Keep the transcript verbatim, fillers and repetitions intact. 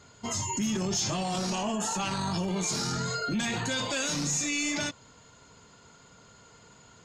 piros almafához megkötöm szívem.